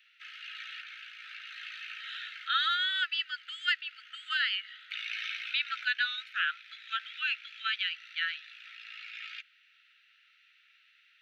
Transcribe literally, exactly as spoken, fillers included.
อ๋อมีหมึกด้วยมีหมึกด้วยมีหมึกกระดองสามตัวด้วยตัวใหญ่ๆ